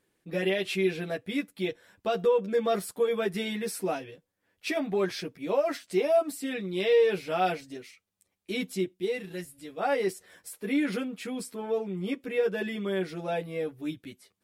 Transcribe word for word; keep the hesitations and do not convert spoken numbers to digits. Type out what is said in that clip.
Горячие же напитки подобны морской воде или славе. Чем больше пьешь, тем сильнее жаждешь. И теперь, раздеваясь, Стрижен чувствовал непреодолимое желание выпить.